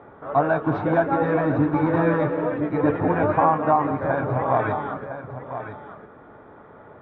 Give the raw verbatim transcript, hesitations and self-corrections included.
अल्लाह को सेहत देवे, जिंदगी देवे, कि पूरे खानदान की खैर फरमावे।